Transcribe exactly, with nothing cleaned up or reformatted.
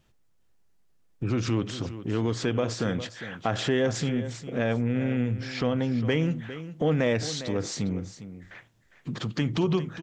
Jujutsu, eu gostei bastante. Achei assim, é, um shonen bem honesto, assim. Tem tudo,